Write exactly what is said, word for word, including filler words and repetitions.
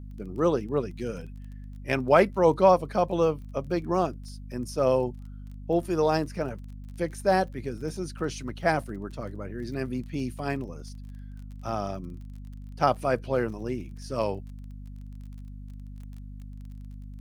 been really, really good. And White broke off a couple of, of big runs. And so hopefully the Lions kind of fix that, because this is Christian McCaffrey we're talking about here. He's an M V P finalist, um, top five player in the league. So